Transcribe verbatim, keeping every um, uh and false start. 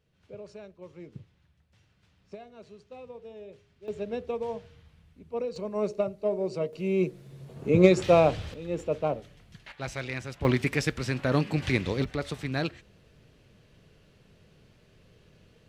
pero se han corrido. Se han asustado de, de ese método y por eso no están todos aquí en esta, en esta tarde. Las alianzas políticas se presentaron cumpliendo el plazo final